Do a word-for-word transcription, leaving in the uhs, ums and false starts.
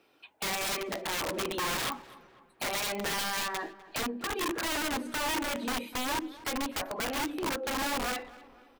and uh, or maybe not. And uh, and put in common some what you think, and if I forgot anything, let me know what